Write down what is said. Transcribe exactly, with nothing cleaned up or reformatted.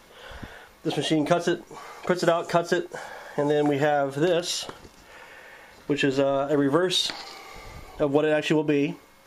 This machine cuts it, puts it out, cuts it, and then we have this, which is a, a reverse of what it actually will be.